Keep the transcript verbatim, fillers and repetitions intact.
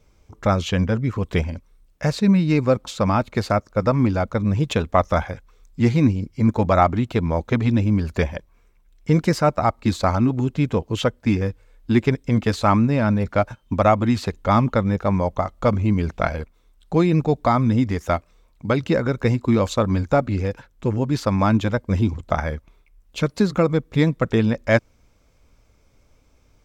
Transgender भी होते हैं। ऐसे में ये वर्ग समाज के साथ कदम मिलाकर नहीं चल पाता है। यही नहीं, इनको बराबरी के मौके भी नहीं मिलते हैं। इनके साथ आपकी सहानुभूति तो हो सकती है, लेकिन इनके सामने आने का, बराबरी से काम करने का मौका कम ही मिलता है। कोई इनको काम नहीं देता, बल्कि अगर कहीं कोई अवसर मिलता भी है तो वो भी सम्मानजनक नहीं होता है। छत्तीसगढ़ में प्रियंक पटेल ने